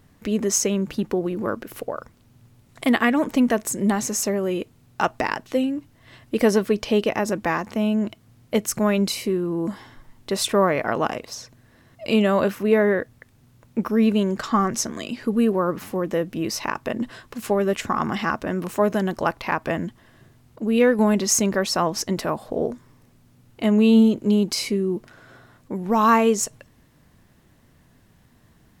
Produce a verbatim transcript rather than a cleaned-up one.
be the same people we were before. And I don't think that's necessarily a bad thing, because if we take it as a bad thing, it's going to destroy our lives. You know, if we are grieving constantly who we were before the abuse happened, before the trauma happened, before the neglect happened, we are going to sink ourselves into a hole. And we need to rise